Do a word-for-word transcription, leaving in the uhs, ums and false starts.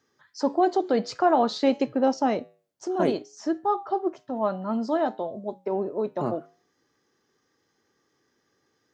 そこはちょっと一から教えてください。つまはい。りスーパー歌舞伎とは何ぞやと思っておいおいた方あ、